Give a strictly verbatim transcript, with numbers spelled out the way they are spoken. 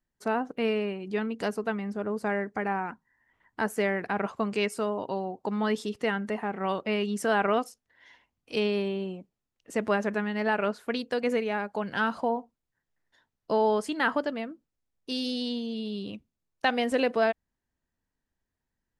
cosas. Eh, yo en mi caso también suelo usar para hacer arroz con queso o como dijiste antes, arroz, eh, guiso de arroz. Eh, Se puede hacer también el arroz frito, que sería con ajo o sin ajo también. Y también se le puede